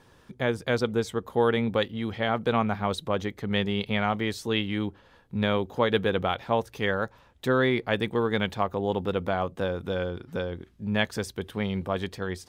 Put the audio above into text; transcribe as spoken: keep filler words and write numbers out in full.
as as of this recording, but you have been on the House Budget Committee, and obviously you know quite a bit about health care. Dury, I think we were going to talk a little bit about the, the, the nexus between budgetary